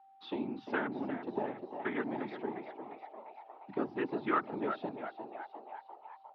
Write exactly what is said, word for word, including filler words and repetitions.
change ceremony today for your ministry, because this is your commission.